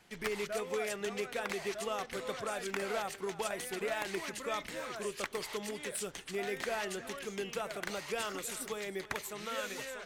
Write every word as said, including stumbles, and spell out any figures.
Тебе не КВН и не Comedy Club, это правильный рэп, врубайся, реальный хип-хап. Круто то, что мутится нелегально, тут комментатор Нагано со своими пацанами.